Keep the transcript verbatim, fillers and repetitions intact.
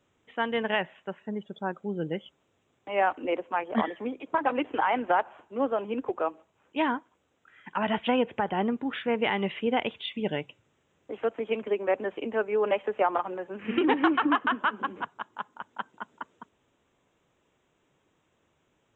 Dann den Rest. Das finde ich total gruselig. Ja, nee, das mag ich auch nicht. Ich mag am liebsten einen Satz, nur so einen Hingucker. Ja, aber das wäre jetzt bei deinem Buch Schwer wie eine Feder echt schwierig. Ich würde es nicht hinkriegen, wir hätten das Interview nächstes Jahr machen müssen.